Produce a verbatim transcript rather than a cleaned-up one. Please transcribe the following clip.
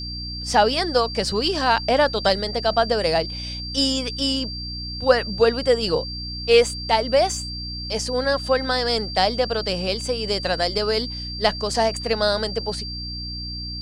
sabiendo que su hija era totalmente capaz de bregar. Y, y pues, vuelvo y te digo, es tal vez es una forma mental de protegerse y de tratar de ver las cosas extremadamente positivas.